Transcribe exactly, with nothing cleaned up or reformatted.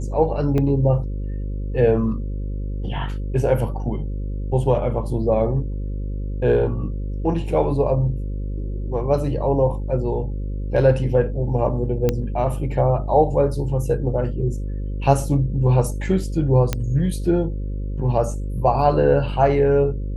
es auch angenehm macht. Ähm, ja, ist einfach cool. Muss man einfach so sagen. Ähm, und ich glaube, so am, was ich auch noch, also relativ weit oben haben würde, wäre Südafrika, auch weil es so facettenreich ist. Hast du, du hast Küste, du hast Wüste, du hast Wale, Haie,